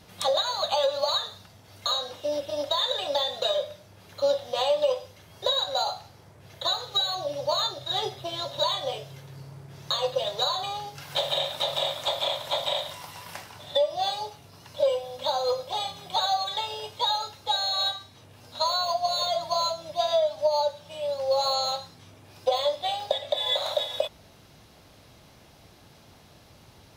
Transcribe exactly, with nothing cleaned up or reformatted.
Hello, everyone. I'm Susie's family member, whose name is Lolo. Come from one blue two planet. I can running, singing, twinkle, twinkle, little star. How I wonder what you are. Dancing.